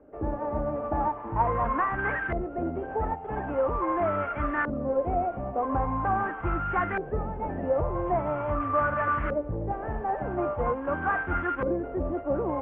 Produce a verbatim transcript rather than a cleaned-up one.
Al amanecer veinticuatro yo me enamoré, tomando chicha de flores yo me emborraché. Por